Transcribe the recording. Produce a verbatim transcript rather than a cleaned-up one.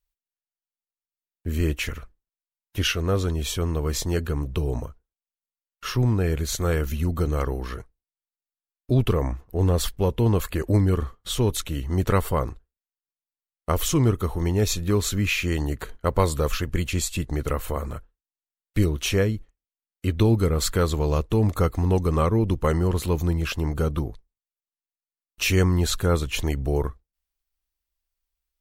Вечер. Тишина занесенного снегом дома. Шумная лесная вьюга наружу. Утром у нас в Платоновке умер Соцкий, Митрофан. А в сумерках у меня сидел священник, опоздавший причастить Митрофана. Пил чай и долго рассказывал о том, как много народу померзло в нынешнем году. Чем не сказочный бор?